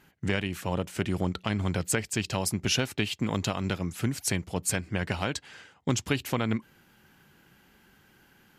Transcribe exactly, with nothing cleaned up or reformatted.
Verdi fordert für die rund hundertsechzigtausend Beschäftigten unter anderem fünfzehn Prozent mehr Gehalt und spricht von einem